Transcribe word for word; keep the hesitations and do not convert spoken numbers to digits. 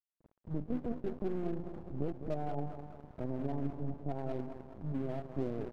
The difference between this valve and the one inside the actual